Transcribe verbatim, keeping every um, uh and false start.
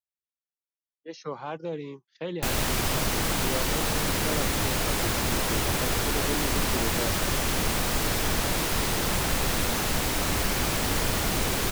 یه شوهر داریم خیلی حساس.